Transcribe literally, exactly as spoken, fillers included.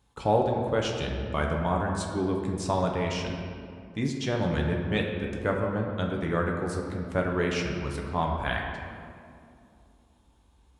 Called in question by the modern school of consolidation, these gentlemen admit that the government under the Articles of Confederation was a compact.